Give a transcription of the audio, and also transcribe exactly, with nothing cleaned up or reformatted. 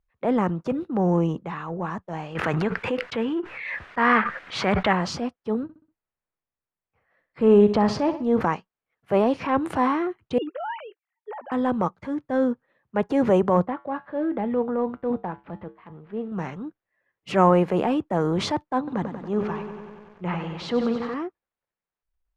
Để làm chín mùi đạo quả tuệ và nhất thiết trí, ta sẽ tra xét chúng. Khi tra xét như vậy, vị ấy khám phá trí ba la mật thứ tư mà chư vị Bồ Tát quá khứ đã luôn luôn tu tập và thực hành viên mãn. Rồi vị ấy tự sách tấn mình như vậy: này Sumitha,